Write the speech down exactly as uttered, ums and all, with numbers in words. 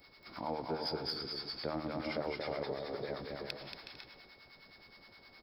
All of this is done in a shower tower.